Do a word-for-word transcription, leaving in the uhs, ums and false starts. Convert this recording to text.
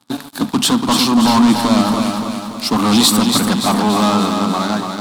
que potser poso molt una mica surrealista perquè parlo de, de Maragall.